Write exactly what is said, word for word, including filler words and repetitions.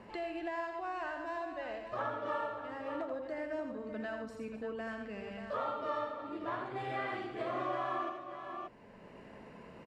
Tegila kwa mambe ya ino gotega mbumba na usikulange ibane ya itela